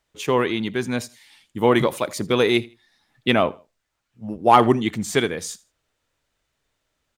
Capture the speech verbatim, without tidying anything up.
maturity in your business. You've already got flexibility. You know, why wouldn't you consider this?